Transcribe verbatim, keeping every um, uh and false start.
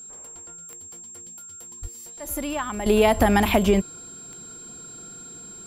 تسريع عمليات منح الجنسية